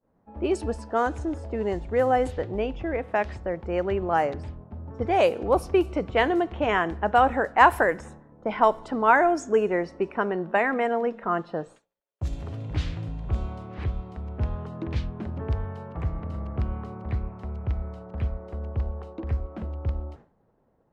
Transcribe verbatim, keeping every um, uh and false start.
These Wisconsin students realize that nature affects their daily lives. Today, we'll speak to Jenna McCann about her efforts to help tomorrow's leaders become environmentally conscious.